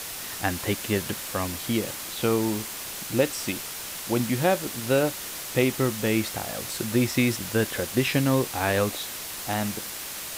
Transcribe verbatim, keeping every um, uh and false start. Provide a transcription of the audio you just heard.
and take it from here. So let's see. When you have the paper-based I E L T S, this is the traditional I E L T S, and